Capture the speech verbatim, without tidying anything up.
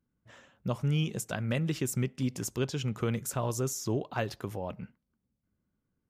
Noch nie ist ein männliches Mitglied des britischen Königshauses so alt geworden.